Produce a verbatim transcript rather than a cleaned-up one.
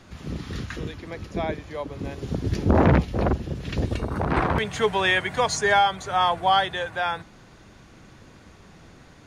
so they can make a tidy job. And then I'm in trouble here because the arms are wider than